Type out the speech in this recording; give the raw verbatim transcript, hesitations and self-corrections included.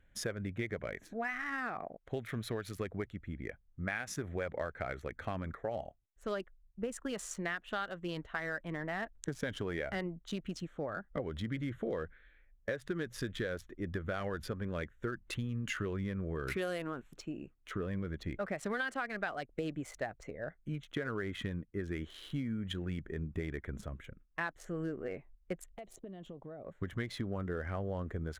seventy gigabytes. Wow. Pulled from sources like Wikipedia, massive web archives like Common Crawl. So like basically a snapshot of the entire internet? Essentially, yeah. And G P T four. Oh, well, G P T four, estimates suggest it devoured something like thirteen trillion words. Trillion with a T. Trillion with a T. Okay, so we're not talking about like baby steps here. Each generation is a huge leap in data consumption. Absolutely. It's exponential growth. Which makes you wonder, how long can this